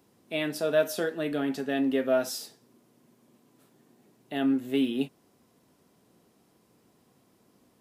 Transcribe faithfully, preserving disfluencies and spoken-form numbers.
And so that's certainly going to then give us M V.